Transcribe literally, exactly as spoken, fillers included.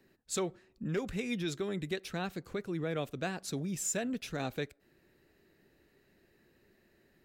So no page is going to get traffic quickly right off the bat. So we send traffic